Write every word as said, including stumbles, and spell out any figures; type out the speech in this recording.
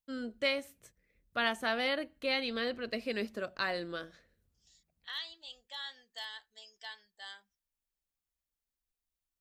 un test para saber qué animal protege nuestro alma. Ay, me encanta, me encanta.